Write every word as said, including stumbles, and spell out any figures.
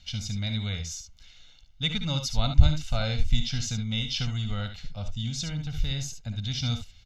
in many ways. Liquid Notes one point five features a major rework of the user interface and additional